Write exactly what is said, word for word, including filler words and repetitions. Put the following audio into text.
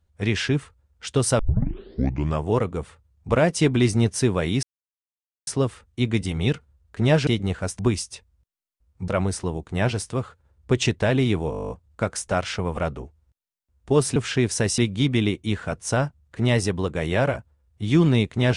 решив, что со на ворогов, братья-близнецы Воислав и Гадимир, княже средних остбысть, в Брамыслову княжествах, почитали его, как старшего в роду. Пославшие в сосе гибели их отца, князя Благояра, юные княжи